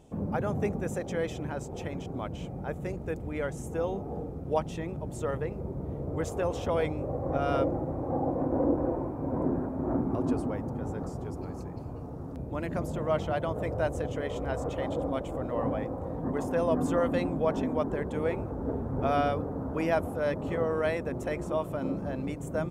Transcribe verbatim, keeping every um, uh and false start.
I don't think the situation has changed much. I think that we are still watching, observing. We're still showing... Uh, I'll just wait because it's just noisy. When it comes to Russia, I don't think that situation has changed much for Norway. We're still observing, watching what they're doing. Uh, we have uh, Q R A that takes off and, and meets them.